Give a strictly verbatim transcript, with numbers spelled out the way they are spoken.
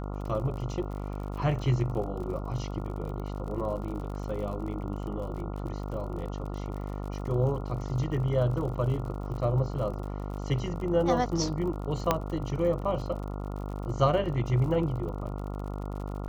kurtarmak için herkesi kovalıyor. Aç gibi böyle işte onu alayım da kısayı almayayım da uzunu alayım. Turisti almaya çalışayım. Çünkü o taksici de bir yerde o parayı kurtarması lazım. sekiz bin liranın evet. altında o gün o saatte ciro yaparsa zarar ediyor. Cebinden gidiyor para.